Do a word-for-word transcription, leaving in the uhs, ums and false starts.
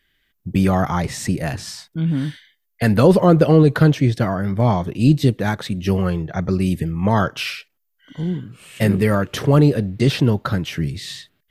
B R I C S. Mm-hmm. And those aren't the only countries that are involved. Egypt actually joined, I believe, in March. Ooh, and there are twenty additional countries